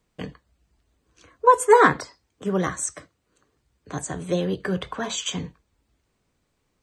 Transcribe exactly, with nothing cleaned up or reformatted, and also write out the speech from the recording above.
What's that? You will ask. That's a very good question.